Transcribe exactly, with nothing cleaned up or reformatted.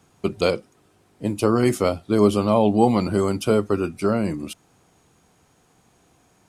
But that, in Tarifa, there was an old woman who interpreted dreams.